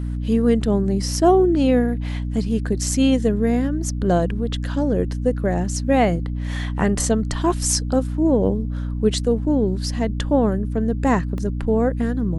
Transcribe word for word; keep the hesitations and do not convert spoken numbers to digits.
He went only so near that he could see the ram's blood which colored the grass red, and some tufts of wool which the wolves had torn from the back of the poor animal.